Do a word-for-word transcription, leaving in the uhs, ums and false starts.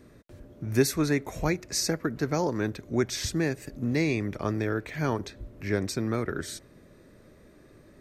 This was a quite separate development which Smith named on their account Jensen Motors.